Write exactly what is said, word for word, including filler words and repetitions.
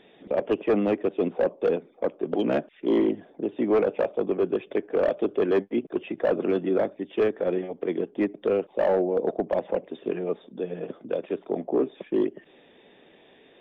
Apreciem noi că sunt foarte, foarte bune și, desigur, aceasta dovedește că atât elevii cât și cadrele didactice care i-au pregătit s-au ocupat foarte serios de, de acest concurs și